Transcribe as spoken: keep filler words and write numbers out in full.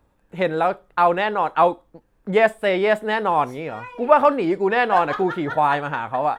เห็นแล้วเอาแน่นอนเอา yes say yes แน่นอนงี้เหรอกูว่าเขาหนีกูแน่นอนอ่ะกูขี่ควายมาหาเขาอ่ะ